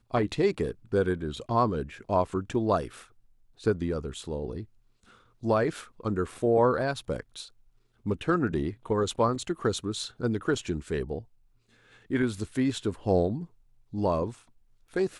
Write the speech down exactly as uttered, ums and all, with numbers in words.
"I take it that it is homage offered to life," said the other slowly. "Life under four aspects. Maternity corresponds to Christmas and the Christian fable. It is the feast of home, love, faithfulness.